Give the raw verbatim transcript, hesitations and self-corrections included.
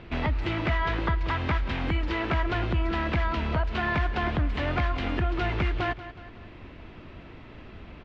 От тебя диджей барменки назвал, папа потанцевал, другой ты по...